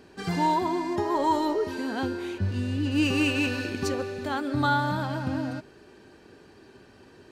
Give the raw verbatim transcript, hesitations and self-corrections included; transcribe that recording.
고향 잊었단 말